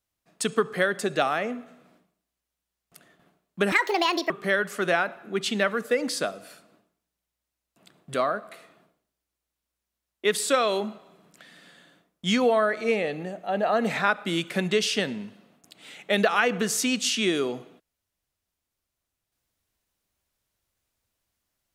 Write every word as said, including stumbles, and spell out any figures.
to prepare to die. But how can a man be prepared for that which he never thinks of? Dark? If so, you are in an unhappy condition, and I beseech you,